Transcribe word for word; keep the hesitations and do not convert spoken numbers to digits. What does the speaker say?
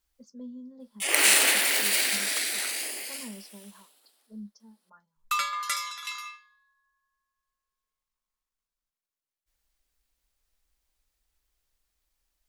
Its mainly has summer is very hot, winter mild.